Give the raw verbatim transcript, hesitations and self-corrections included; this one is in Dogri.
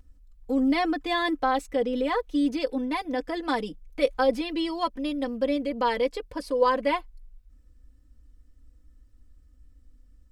उ'न्नै मतेहान पास करी लेआ की जे उ'न्नै नकल मारी ते अजें बी ओह् अपने नंबरें दे बारे च फसोआ 'रदा ऐ।